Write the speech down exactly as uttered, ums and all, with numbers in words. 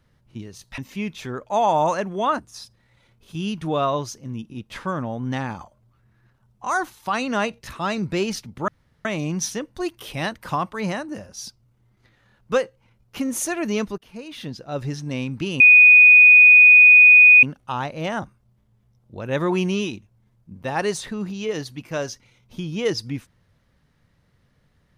He is past and future all at once. He dwells in the eternal now. Our finite time-based brain simply can't comprehend this. But consider the implications of his name being I am. Whatever we need, that is who he is, because he is before